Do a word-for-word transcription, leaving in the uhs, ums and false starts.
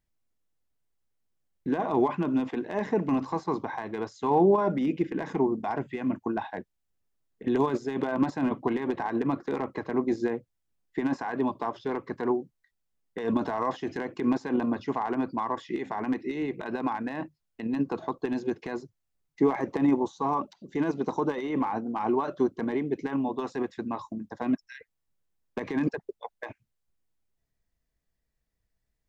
لا، هو احنا بن في الاخر بنتخصص بحاجه، بس هو بيجي في الاخر وبيبقى عارف يعمل كل حاجه. اللي هو ازاي بقى؟ مثلا الكليه بتعلمك تقرا الكتالوج ازاي. في ناس عادي ما بتعرفش تقرا الكتالوج. آه، ما تعرفش تركب مثلا لما تشوف علامه ما اعرفش ايه في علامه ايه، يبقى ده معناه ان انت تحط نسبه كذا. في واحد تاني يبصها، في ناس بتاخدها ايه مع مع الوقت والتمارين، بتلاقي الموضوع ثابت في دماغهم، انت فاهم ازاي. لكن انت بتبقى فاهم.